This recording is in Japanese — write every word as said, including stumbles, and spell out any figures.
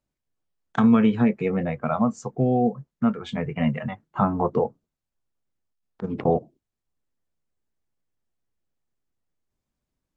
あんまり早く読めないから、まずそこをなんとかしないといけないんだよね。単語と文法。